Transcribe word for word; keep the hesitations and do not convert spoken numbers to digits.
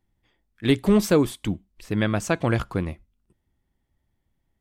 Les cons ça ose tout, c'est même à ça qu'on les reconnaît.